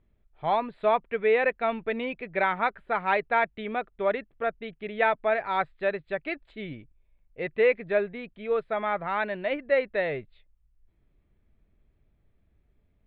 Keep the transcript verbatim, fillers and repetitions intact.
हम सॉफ्टवेयर कम्पनीक ग्राहक सहायता टीमक त्वरित प्रतिक्रिया पर आश्चर्यचकित छी। एतेक जल्दी कियो समाधान नहि दैत अछि!